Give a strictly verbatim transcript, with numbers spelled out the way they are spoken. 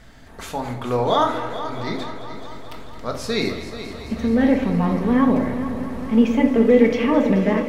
Von Gloa? Indeed. Let's see. It's a letter from Von Glauer, and he sent the Ritter talisman back